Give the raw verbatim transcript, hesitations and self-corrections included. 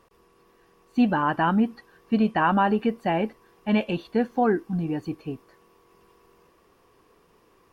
Sie war damit für die damalige Zeit eine echte Volluniversität.